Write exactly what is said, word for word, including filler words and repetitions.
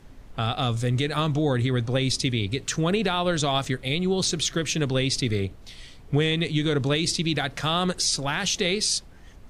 uh, of and get on board here with Blaze T V. Get twenty dollars off your annual subscription to Blaze T V when you go to blaze t v dot com slash Deace.